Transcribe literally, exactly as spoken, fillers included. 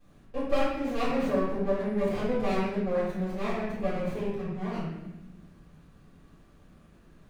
It then does not result in one who has ever died in the Lord and has not altogether faith in him.